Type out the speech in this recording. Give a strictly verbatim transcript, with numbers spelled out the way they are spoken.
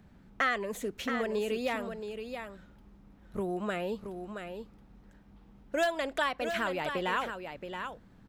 อ่านหนังสือพิมพ์วันนี้หรือยังวันนี้หรือยังรู้ไหมรู้ไหมเรื่องนั้นกลายเป็นข่าวใหญ่ไปแล้วข่าวใหญ่ไปแล้ว